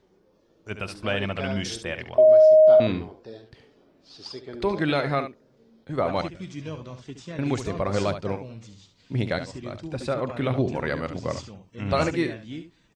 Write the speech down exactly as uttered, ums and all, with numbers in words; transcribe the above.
että tästä tulee enemmän tämmöinen mysteeri. Mm. Tuo on kyllä ihan hyvä mainita. En muistiinpanoihin laittanut mihinkään kohtaan. Tässä on kyllä huumoria myös mukana. Mm. Tai ainakin